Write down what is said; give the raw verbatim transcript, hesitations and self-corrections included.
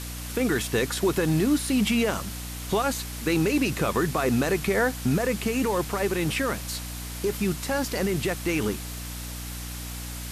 Fingersticks with a new C G M. Plus, they may be covered by Medicare, Medicaid, or private insurance if you test and inject daily.